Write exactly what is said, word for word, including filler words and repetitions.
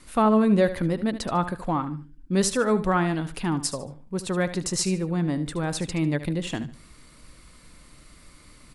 Following their commitment to Occoquan, Mister O'Brien of Council was directed to see the women to ascertain their condition.